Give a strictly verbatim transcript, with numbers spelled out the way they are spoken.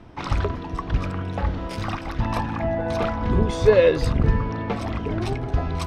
Who says